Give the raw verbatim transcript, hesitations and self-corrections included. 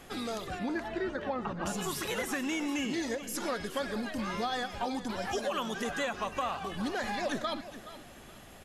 Munisikilize kwanza. Usisikilize nini? Mimi siko na defend mtu mbaya au mtu mbaya. Uko na mtetea papa. Mimi naelewa kama